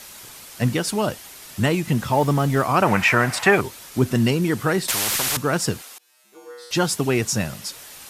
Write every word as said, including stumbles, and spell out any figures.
And guess what? Now you can call them on your auto insurance too with the Name Your Price tool from Progressive. Just the way it sounds.